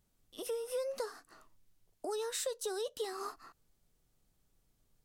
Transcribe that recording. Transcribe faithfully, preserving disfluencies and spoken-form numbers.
晕晕的，我要睡久一点哦。